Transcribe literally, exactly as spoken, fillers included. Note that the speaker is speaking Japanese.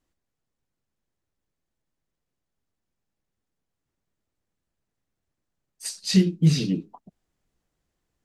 土いじり。